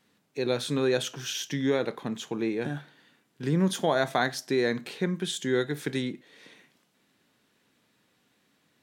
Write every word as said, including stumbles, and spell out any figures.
eller sådan noget, jeg skulle styre eller kontrollere. Ja. Lige nu tror jeg faktisk, det er en kæmpe styrke, fordi